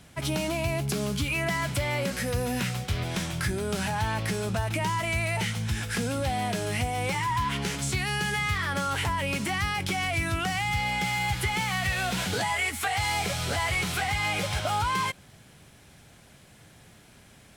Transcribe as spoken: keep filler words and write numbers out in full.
先に途切れてゆく空白ばかり増える部屋、チューナーの針だけ揺れてる。 Let it fade, let it fade、oh